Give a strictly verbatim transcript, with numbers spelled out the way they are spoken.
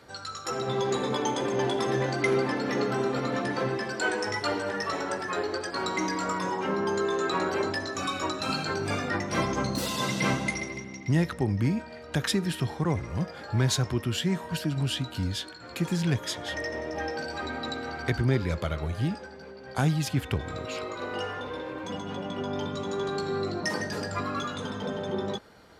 Μια εκπομπή ταξίδι στο χρόνο μέσα από τους ήχους της μουσικής και της λέξης. Επιμέλεια παραγωγή Άγης Γυφτόπουλος.